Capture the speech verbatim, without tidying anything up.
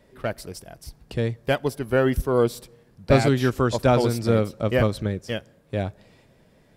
Craigslist ads. Okay. That was the very first. Those were your first of dozens of, of yeah. Postmates. Yeah. Yeah.